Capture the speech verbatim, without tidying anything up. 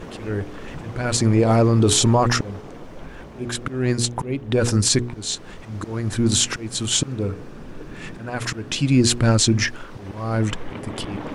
in passing the island of Sumatra. We experienced great death and sickness in going through the Straits of Sunda, and after a tedious passage arrived at the Cape